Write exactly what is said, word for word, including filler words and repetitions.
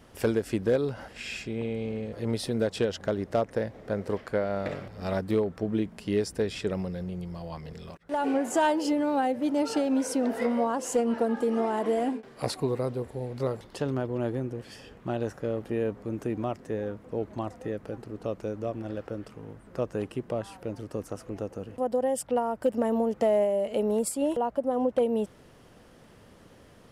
fel de fidel și emisiuni de aceeași calitate, pentru că radio public este și rămâne în inima oamenilor. La mulți ani și numai bine și emisiuni frumoase în continuare. Ascult radio cu drag. Cel mai bune gânduri, mai ales că e întâi martie, opt martie pentru toate doamnele, pentru toată echipa și pentru toți ascultătorii. Vă doresc la cât mai multe emisii, la cât mai multe emisii.